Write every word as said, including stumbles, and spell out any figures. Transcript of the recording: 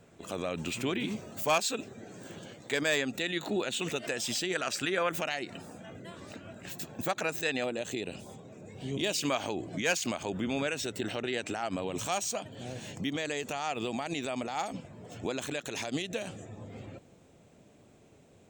قضاء الدستوري فاصل كما يمتلك السلطة التأسيسية الأصلية والفرعية. الفقرة الثانية والأخيرة يسمح يسمح بممارسة الحريات العامة والخاصة بما لا يتعارض مع النظام العام والأخلاق الحميدة